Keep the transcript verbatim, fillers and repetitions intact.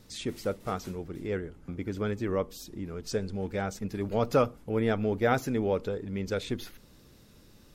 ships that passing over the area. Because when it erupts, you know, it sends more gas into the water. And when you have more gas in the water, it means that ships